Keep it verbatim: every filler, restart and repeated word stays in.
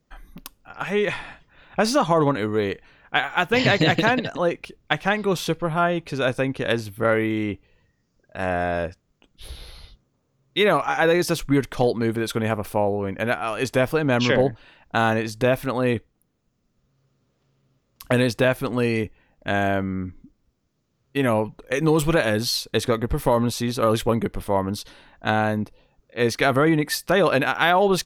I this is a hard one to rate. I, I think I, I can't like I can't go super high because I think it is very, uh, you know, I, I think it's this weird cult movie that's going to have a following, and it, it's definitely memorable, sure. and it's definitely, and it's definitely, um, you know, it knows what it is. It's got good performances, or at least one good performance, and it's got a very unique style. And I, I always